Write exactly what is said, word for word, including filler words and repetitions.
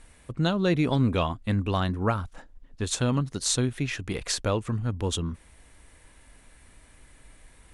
But now Lady Ongar, in blind wrath, determined that Sophie should be expelled from her bosom.